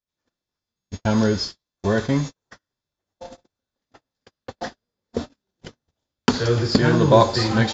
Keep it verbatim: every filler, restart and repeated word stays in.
The camera is working. So this seal in the box. Make